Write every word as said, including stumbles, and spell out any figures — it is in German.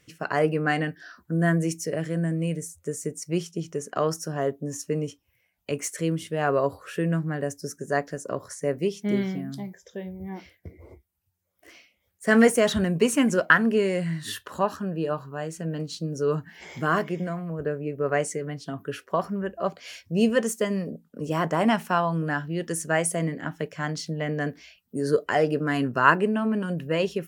verallgemeinern und dann sich zu erinnern, nee, das, das ist jetzt wichtig, das auszuhalten, das finde ich extrem schwer, aber auch schön nochmal, dass du es gesagt hast, auch sehr wichtig. Mm, ja. Extrem, ja. Jetzt haben wir es ja schon ein bisschen so angesprochen, wie auch weiße Menschen so wahrgenommen oder wie über weiße Menschen auch gesprochen wird oft. Wie wird es denn, ja, deiner Erfahrung nach, wie wird das Weißsein in afrikanischen Ländern so allgemein wahrgenommen und welche